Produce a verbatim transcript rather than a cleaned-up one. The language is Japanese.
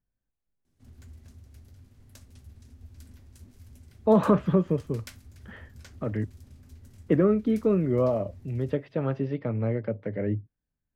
ああ、そうそうそう。ある。え、ドンキーコングはめちゃくちゃ待ち時間長かったからい